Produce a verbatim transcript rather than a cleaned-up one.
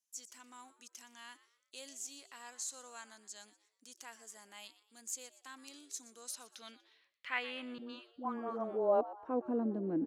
जिथामआव बिथाङा L G आर सरवाननजों दिथा होजानाय मोनसे तामिल सुंद' सावथुन थाये नी कन्नूरंगुआव फाव खालामदोंमोन।